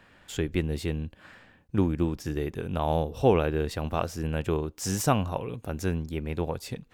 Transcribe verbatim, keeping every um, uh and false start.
随便的先录一录之类的。然后后来的想法是，那就直上好了，反正也没多少钱。